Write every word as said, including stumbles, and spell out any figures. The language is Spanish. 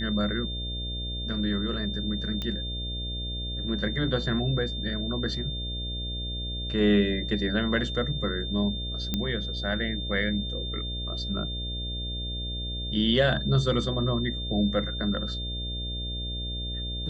En el barrio de donde yo vivo la gente es muy tranquila. Es muy tranquila, entonces tenemos un vec- eh, unos vecinos que, que tienen también varios perros, pero ellos no, no hacen bulla, o sea, salen, juegan y todo, pero no hacen nada. Y ya, nosotros somos los únicos con un perro escandaloso.